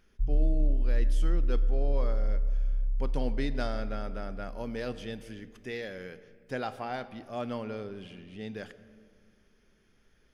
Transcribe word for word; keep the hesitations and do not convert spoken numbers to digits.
pour être sûr de ne pas, euh, pas tomber dans, dans, dans, dans « Ah oh merde, j'écoutais euh, telle affaire, puis ah oh non, là, je viens de